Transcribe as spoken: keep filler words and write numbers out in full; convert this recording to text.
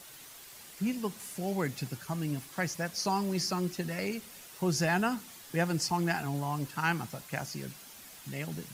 We look forward to the coming of Christ. That song we sung today, Hosanna, we haven't sung that in a long time. I thought Cassie had nailed it.